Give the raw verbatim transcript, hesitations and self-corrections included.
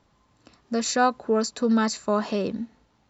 The shock was too much for him.